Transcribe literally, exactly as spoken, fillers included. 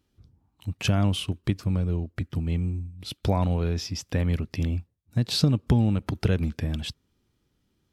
Отчаяно се опитваме да го опитомим с планове, системи, рутини. Не, че са напълно непотребни тези неща.